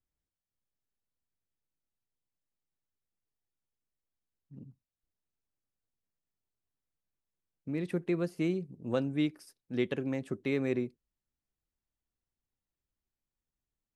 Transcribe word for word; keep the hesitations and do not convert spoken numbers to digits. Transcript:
हम्म। मेरी छुट्टी बस यही वन वीक्स लेटर में छुट्टी है मेरी।